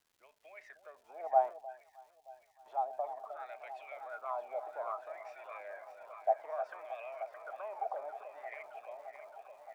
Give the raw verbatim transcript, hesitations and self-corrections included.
L'autre point, c'est peut-être de dire, ben, j'en ai parlé beaucoup dans la facture dans l'U A P quarante-cinq, c'est la création de valeur. Ça fait que bien beau connaître toutes les règles du monde.